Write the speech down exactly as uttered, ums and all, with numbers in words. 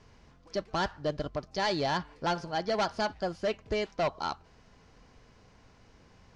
cepat dan terpercaya, langsung aja WhatsApp ke Sekte Top Up.